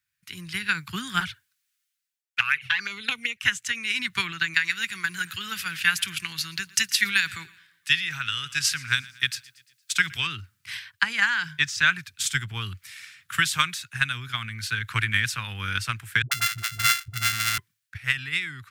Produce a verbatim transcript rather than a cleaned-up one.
Det er en lækker gryderet. Nej. Nej, man ville nok mere kaste tingene ind i bålet dengang. Jeg ved ikke, om man havde gryder for halvfjerds tusind år siden. Det, det tvivler jeg på. Det, de har lavet, det er simpelthen et stykke brød. Ah ja. Et særligt stykke brød. Chris Hunt, han er udgravningskoordinator og øh, sådan professor. Palæøkonom.